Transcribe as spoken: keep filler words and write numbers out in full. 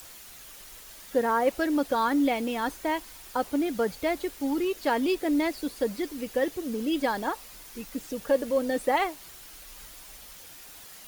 कराए पर मकान लैने आस्तै अपने बजटै च पूरी चाल्ली कन्नै सुसज्जत विकल्प मिली जाना इक सुखद बोनस ऐ।